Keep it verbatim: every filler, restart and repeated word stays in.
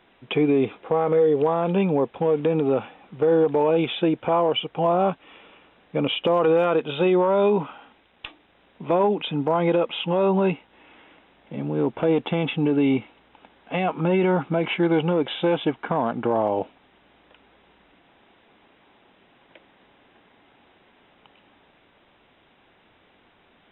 To the primary winding, we're plugged into the variable A C power supply. Going to start it out at zero volts and bring it up slowly, and we'll pay attention to the amp meter, make sure there's no excessive current draw.